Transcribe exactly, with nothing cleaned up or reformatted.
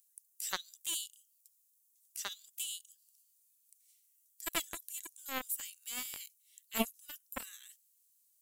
ขังติขังติถ้าเป็นลูกพี่ลูกน้องฝ่ายแม่อายุมากกว่า